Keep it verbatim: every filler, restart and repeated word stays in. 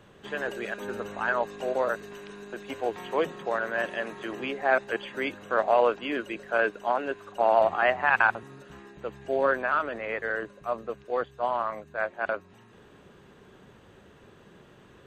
as we enter the Final Four, the People's Choice Tournament, and do we have a treat for all of you, because on this call I have the four nominators of the four songs that have